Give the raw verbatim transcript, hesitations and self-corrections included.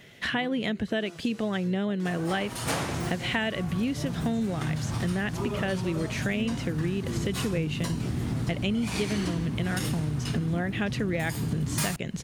Highly empathetic people I know in my life have had abusive home lives, and that's because we were trained to read a situation at any given moment in our homes and learn how to react within seconds